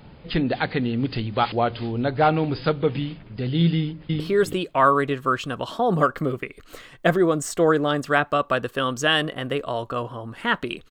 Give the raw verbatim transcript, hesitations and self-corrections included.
kin da aka nemi ta yi ba, wato na gano musabbabi dalili. Here's the R-rated version of a Hallmark movie. Everyone's storylines wrap up by the film's end and they all go home happy.